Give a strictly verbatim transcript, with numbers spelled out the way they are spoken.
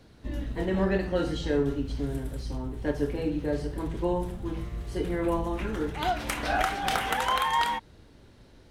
And then we're going to close the show with each doing a song. If that's okay, you guys are comfortable with sitting here a while longer? Or?